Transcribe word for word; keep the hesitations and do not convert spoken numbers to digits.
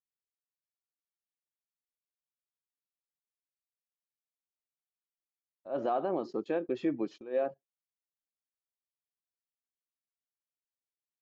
अ, ज़्यादा मत सोचो यार, कुछ भी पूछ लो यार।